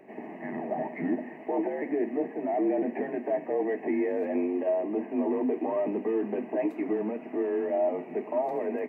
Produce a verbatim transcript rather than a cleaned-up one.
Well, very good. Listen, I'm going to turn it back over to you and uh, listen a little bit more on the bird, but thank you very much for uh, the call or the